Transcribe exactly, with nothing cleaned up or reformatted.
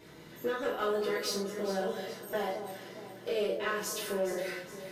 not that all the directions below, but it asked for